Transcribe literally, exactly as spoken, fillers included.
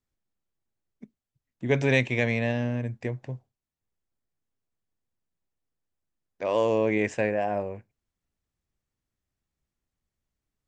¿Y cuánto tenías que caminar en tiempo? Oh, qué desagrado.